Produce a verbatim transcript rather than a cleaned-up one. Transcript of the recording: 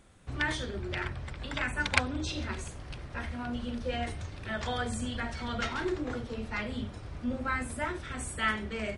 نشده بودن. این که اصلا قانون چی هست؟ وقتی ما میگیم که قاضی و تابعان حقوق کیفری موظف هستند به